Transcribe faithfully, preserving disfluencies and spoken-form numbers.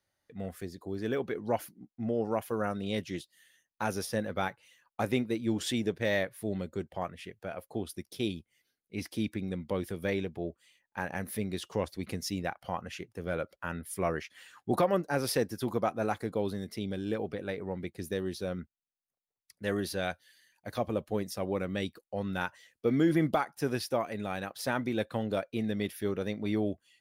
more physical. He's a little bit rough, more rough around the edges as a centre-back. I think that you'll see the pair form a good partnership. But, of course, the key is keeping them both available. And, and fingers crossed we can see that partnership develop and flourish. We'll come on, as I said, to talk about the lack of goals in the team a little bit later on, because there is um there is a, a couple of points I want to make on that. But moving back to the starting lineup, Sambi Lokonga in the midfield. I think we all